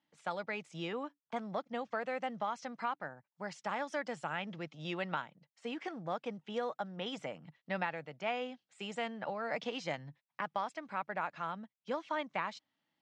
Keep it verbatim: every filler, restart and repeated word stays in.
celebrates you? Then look no further than Boston Proper, where styles are designed with you in mind, so you can look and feel amazing, no matter the day, season, or occasion. At boston proper dot com, you'll find fashion